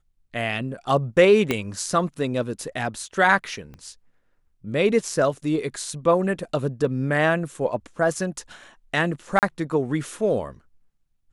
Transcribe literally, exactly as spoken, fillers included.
and, abating something of its abstractions, made itself the exponent of a demand for a present and practical reform.